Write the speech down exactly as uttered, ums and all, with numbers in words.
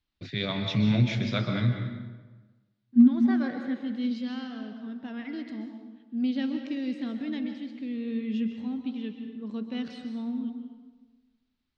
Ça fait un petit moment que tu fais ça quand même? Non, ça va, ça fait déjà, heu, quand même pas mal de temps. Mais j'avoue que c'est un peu une habitude que je prends puis que je repère souvent.